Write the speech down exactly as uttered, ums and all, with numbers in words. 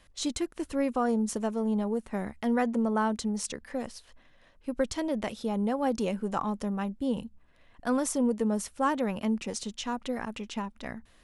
She took the three volumes of Evelina with her and read them aloud to Mister Crisp, who pretended that he had no idea who the author might be, and listened with the most flattering interest to chapter after chapter.